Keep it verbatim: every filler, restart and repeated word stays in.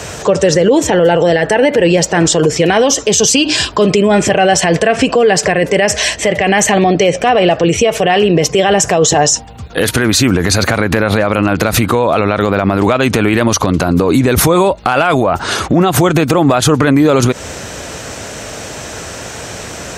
cortes de luz a lo largo de la tarde, pero ya están solucionados. Eso sí, continúan cerradas al tráfico las carreteras cercanas al Monte Ezcaba y la Policía Foral investiga las causas. Es previsible que esas carreteras reabran al tráfico a lo largo de la madrugada y te lo iremos contando. Y del fuego al agua. Una fuerte tromba ha sorprendido a los